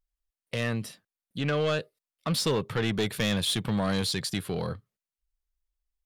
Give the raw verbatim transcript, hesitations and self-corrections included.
And you know what? I'm still a pretty big fan of Super Mario sixty-four.